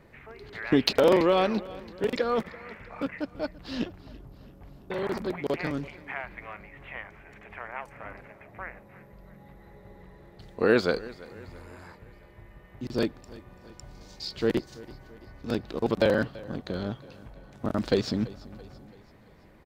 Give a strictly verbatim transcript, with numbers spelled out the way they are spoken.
Rico, run! Rico! There's a big boy coming. Passing on these chances to turn outsiders into friends. Where is it? Where is it? Where is it? He's like, like, like straight, like over there, like uh, where I'm facing.